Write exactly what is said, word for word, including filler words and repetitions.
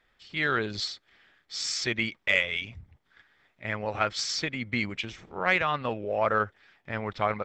here is city A, and we'll have city B, which is right on the water, and we're talking about